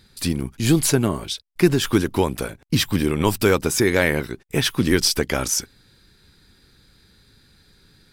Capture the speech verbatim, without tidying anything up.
Destino, junte-se a nós. Cada escolha conta. E escolher o novo Toyota C H R é escolher destacar-se.